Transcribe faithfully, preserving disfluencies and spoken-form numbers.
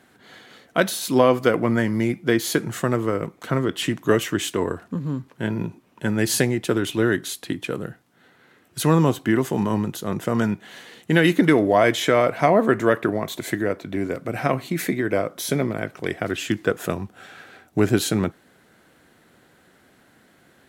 I just love that when they meet, they sit in front of a kind of a cheap grocery store mm-hmm. and and they sing each other's lyrics to each other. It's one of the most beautiful moments on film. And, you know, you can do a wide shot, however a director wants to figure out to do that. But how he figured out cinematically how to shoot that film with his cinema.